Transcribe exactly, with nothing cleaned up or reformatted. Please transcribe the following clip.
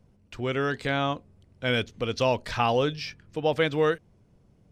Twitter account, and it's but it's all college football fans. Where